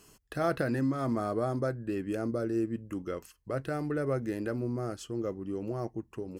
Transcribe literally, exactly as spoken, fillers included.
Taata ne maama abambadde ebyambalo ebiddugavu batambula bagenda mu maaso nga buli omu akutte omukono